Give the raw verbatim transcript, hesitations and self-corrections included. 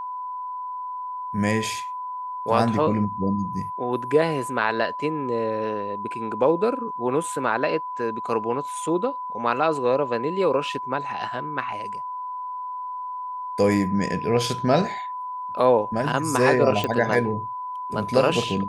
ماشي. عندي كل وهتحط المكونات دي. وتجهز معلقتين آه، بيكنج باودر، ونص معلقة بيكربونات الصودا، ومعلقة صغيرة فانيليا، ورشة ملح أهم حاجة. طيب م- رشة ملح؟ اه، ملح أهم ازاي حاجة على رشة حاجة الملح. حلوة؟ ما انت انت بتلخبط رش ولا